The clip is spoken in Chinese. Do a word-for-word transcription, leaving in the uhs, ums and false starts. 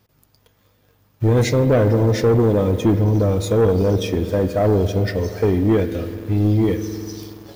原声带中收录了剧中的所有歌曲再加入选手配乐的音乐。